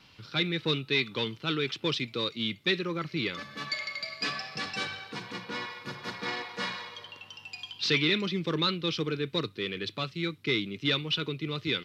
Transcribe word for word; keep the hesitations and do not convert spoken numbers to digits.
Jaime Fonte, Gonzalo Expósito y Pedro García. Seguiremos informando sobre deporte en el espacio que iniciamos a continuación.